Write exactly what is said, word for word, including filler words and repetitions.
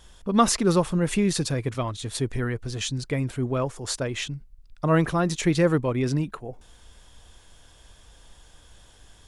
But musculars often refuse to take advantage of superior positions gained through wealth or station, and are inclined to treat everybody as an equal.